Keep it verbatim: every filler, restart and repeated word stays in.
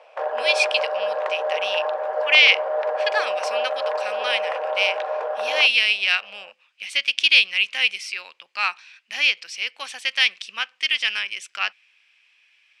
無意識で思っていたり、これ普段はそんなこと考えないので、いやいやいやもう痩せてきれいになりたいですよとか、ダイエット成功させたいに決まってるじゃないですか。